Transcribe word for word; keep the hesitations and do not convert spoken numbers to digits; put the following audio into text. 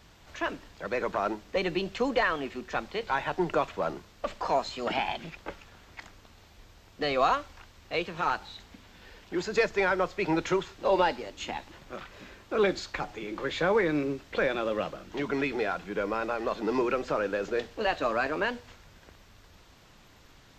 Trump? I beg your pardon? They'd have been two down if you trumped it. I hadn't got one. Of course you had. There you are. Eight of hearts. You suggesting I'm not speaking the truth? Oh, my dear chap. Oh. Well, let's cut the inquest, shall we, and play another rubber. You can leave me out if you don't mind. I'm not in the mood. I'm sorry, Leslie. Well, that's all right, old man.